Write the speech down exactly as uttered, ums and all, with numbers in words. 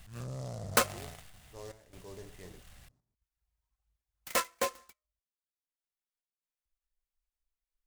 Flora and Golden Pyramid.